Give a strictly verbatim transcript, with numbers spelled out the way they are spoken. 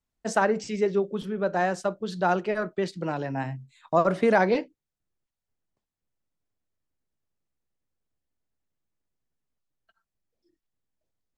सारी चीजें जो कुछ भी बताया सब कुछ डाल के और पेस्ट बना लेना है। और फिर आगे